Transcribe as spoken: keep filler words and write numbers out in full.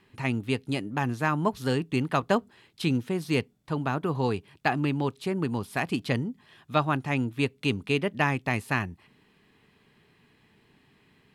thành việc nhận bàn giao mốc giới tuyến cao tốc, trình phê duyệt, thông báo thu hồi tại mười một trên mười một xã thị trấn và hoàn thành việc kiểm kê đất đai tài sản